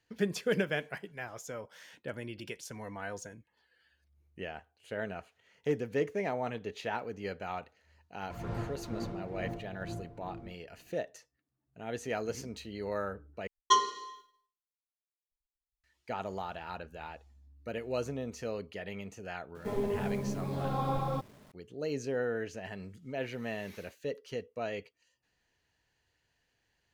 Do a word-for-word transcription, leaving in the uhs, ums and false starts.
been to an event right now. So definitely need to get some more miles in. Yeah, fair enough. Hey, the big thing I wanted to chat with you about, uh, for Christmas, my wife generously bought me a Fit. And obviously I listened to your bike, got a lot out of that, but it wasn't until getting into that room and having someone with lasers and measurement and a Fit kit bike